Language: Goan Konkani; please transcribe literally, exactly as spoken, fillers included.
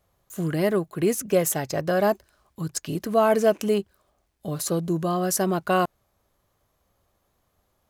फुडें रोखडीच गॅसाच्या दरांत अचकीत वाड जातली असो दुबाव आसा म्हाका.